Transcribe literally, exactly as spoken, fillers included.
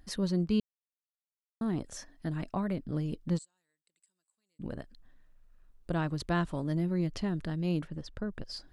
This was indeed science, and I ardently desired to become acquainted with it. But I was baffled in every attempt I made for this purpose.